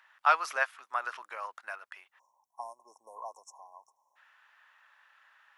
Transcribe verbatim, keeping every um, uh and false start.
I was left with my little girl, Penelope. And with no other child.